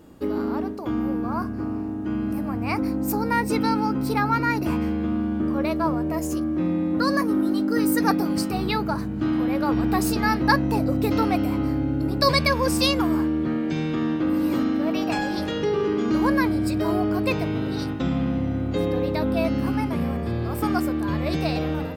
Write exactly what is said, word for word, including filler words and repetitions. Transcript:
はあると思うわ。でもね、そんな自分を嫌わないで。これが私、どんなに醜い姿をしていようが、これが私なんだって受け止めて認めてほしいの。ゆっくりでいい。どんなに時間をかけてもいい。一人だけ亀のようにのそのそと歩いているのだ